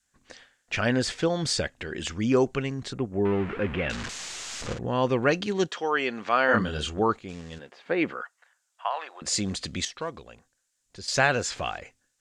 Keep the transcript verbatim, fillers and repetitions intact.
China's film sector is reopening to the world again. But while the regulatory environment is working in its favor, Hollywood seems to be struggling to satisfy